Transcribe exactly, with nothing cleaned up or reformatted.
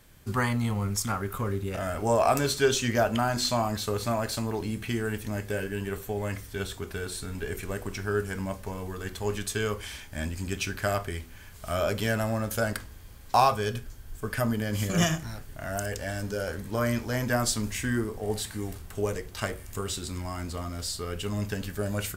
Brand new one. It's not recorded yet. All right. Well, on this disc, you got nine songs, so it's not like some little E P or anything like that. You're going to get a full-length disc with this, and if you like what you heard, hit them up uh, where they told you to, and you can get your copy. Uh, again, I want to thank Ovid for coming in here. All right, and uh, laying, laying down some true old-school poetic type verses and lines on us. Uh, gentlemen, thank you very much for